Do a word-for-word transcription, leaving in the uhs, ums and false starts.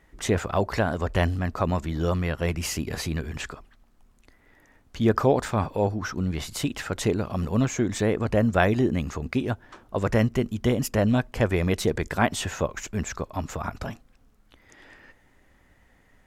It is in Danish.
til at få afklaret, hvordan man kommer videre med at realisere sine ønsker. Pia Kort fra Aarhus Universitet fortæller om en undersøgelse af, hvordan vejledningen fungerer, og hvordan den i dagens Danmark kan være med til at begrænse folks ønsker om forandring.